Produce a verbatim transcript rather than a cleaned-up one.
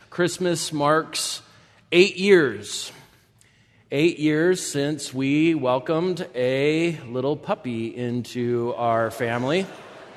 Christmas marks eight years. Eight years since we welcomed a little puppy into our family.